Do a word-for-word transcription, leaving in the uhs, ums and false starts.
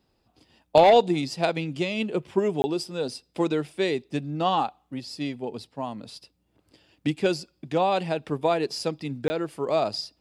All these, having gained approval, listen to this, for their faith, did not receive what was promised, because God had provided something better for us,